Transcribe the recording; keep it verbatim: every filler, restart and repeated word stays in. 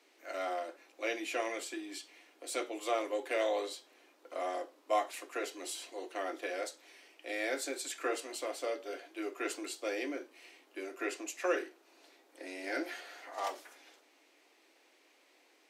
uh, Landy Shaughnessy's A Simple Design of Ocala's uh, Box for Christmas little contest. And since it's Christmas, I decided to do a Christmas theme and do a Christmas tree. And I've